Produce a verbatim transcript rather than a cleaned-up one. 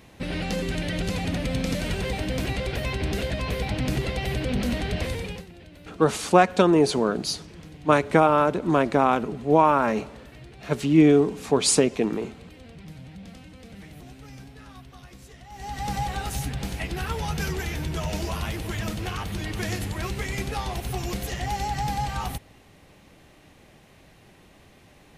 Reflect on these words. My God, my God, why have you forsaken me?